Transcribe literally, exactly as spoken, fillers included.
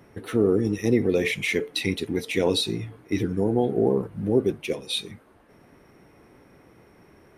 occur in any relationship tainted with jealousy, either normal or morbid jealousy.